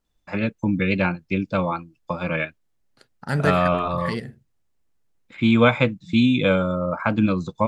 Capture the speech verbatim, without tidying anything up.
حاجة تكون بعيدة عن الدلتا وعن القاهرة يعني. عندك حق في آه الحقيقة. في واحد في آه حد من الأصدقاء